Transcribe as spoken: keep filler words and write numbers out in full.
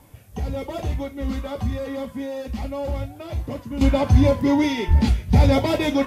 Tell your body good me with a play your feet. I know one night touch me with a play for week. Tell your body good.